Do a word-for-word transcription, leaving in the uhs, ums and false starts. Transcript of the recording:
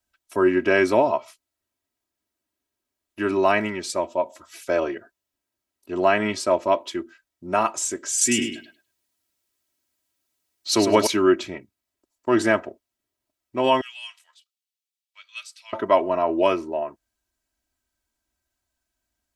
for your days off. You're lining yourself up for failure. You're lining yourself up to not succeed. So, so what's what, your routine? For example, no longer law enforcement, but let's talk about when I was law enforcement.